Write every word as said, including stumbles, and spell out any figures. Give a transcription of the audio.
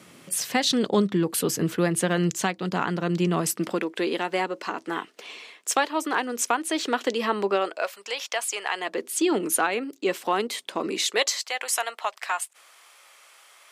Fashion- und Luxus-Influencerin zeigt unter anderem die neuesten Produkte ihrer Werbepartner. zweitausendeinundzwanzig machte die Hamburgerin öffentlich, dass sie in einer Beziehung sei. Ihr Freund Tommy Schmidt, der durch seinen Podcast